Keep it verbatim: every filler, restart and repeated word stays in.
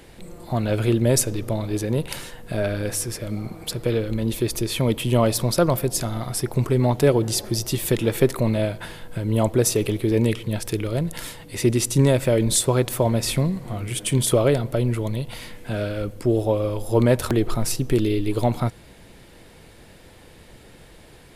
En avril-mai, ça dépend des années. Euh, ça, ça s'appelle manifestation étudiants responsables. En fait, c'est, un, c'est complémentaire au dispositif Faites la fête qu'on a mis en place il y a quelques années avec l'Université de Lorraine. Et c'est destiné à faire une soirée de formation, enfin, juste une soirée, hein, pas une journée, euh, pour euh, remettre les principes et les, les grands principes.